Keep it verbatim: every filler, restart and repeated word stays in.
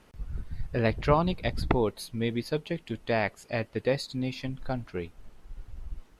Electronic exports may be subject to tax at the destination country.